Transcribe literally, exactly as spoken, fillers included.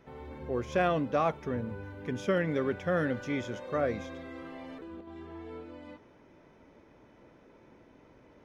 or sound doctrine concerning the return of Jesus Christ.